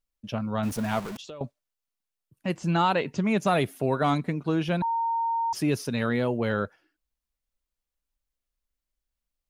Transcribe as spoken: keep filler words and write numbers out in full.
on runs and average. So it's not a, to me, it's not a foregone conclusion. I see a scenario where